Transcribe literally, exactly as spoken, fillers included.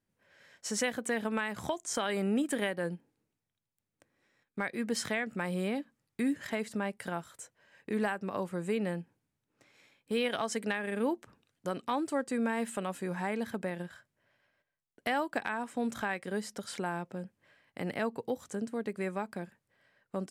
Ze zeggen tegen mij, God zal je niet redden. Maar u beschermt mij, Heer. U geeft mij kracht. U laat me overwinnen. Heer, als ik naar u roep, dan antwoordt u mij vanaf uw heilige berg. Elke avond ga ik rustig slapen en elke ochtend word ik weer wakker. Want